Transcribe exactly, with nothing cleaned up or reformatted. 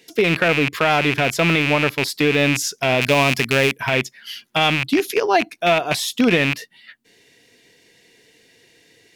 be incredibly proud. You've had so many wonderful students uh, go on to great heights. Um, do you feel like uh, a student